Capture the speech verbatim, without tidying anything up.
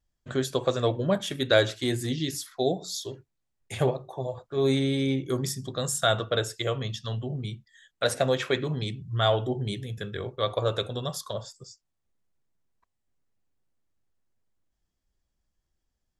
que eu estou fazendo alguma atividade que exige esforço, eu acordo e eu me sinto cansado. Parece que realmente não dormi. Parece que a noite foi dormir, mal dormida, entendeu? Eu acordo até com dor nas costas.